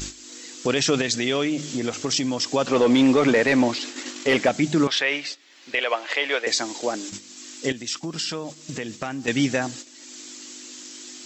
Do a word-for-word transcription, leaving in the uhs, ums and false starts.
Por eso, desde hoy y en los próximos cuatro domingos leeremos el capítulo seis del Evangelio de San Juan, el discurso del pan de vida,